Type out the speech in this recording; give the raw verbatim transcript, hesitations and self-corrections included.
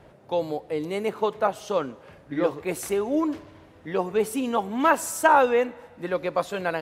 como el Nene J son los que según los vecinos más saben de lo que pasó en Naranjito.